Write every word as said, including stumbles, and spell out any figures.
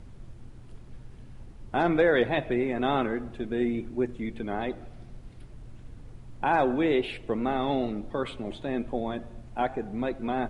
I'm very happy and honored to be with you tonight. I wish, from my own personal standpoint, I could make my